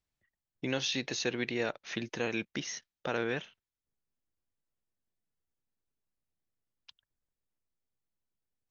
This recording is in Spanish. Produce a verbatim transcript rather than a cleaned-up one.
Y no sé si te serviría filtrar el pis para beber.